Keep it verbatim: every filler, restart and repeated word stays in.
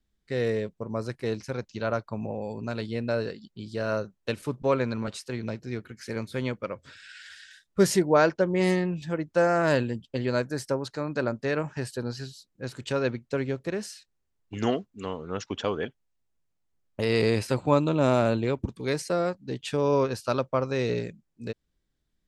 que por más de que él se retirara como una leyenda de- y ya del fútbol en el Manchester United, yo creo que sería un sueño, pero pues igual también ahorita el, el United está buscando un delantero, este, no sé si has escuchado de Víctor Gyökeres. No, no, no he escuchado de él. Eh, está jugando en la Liga Portuguesa, de hecho está a la par de,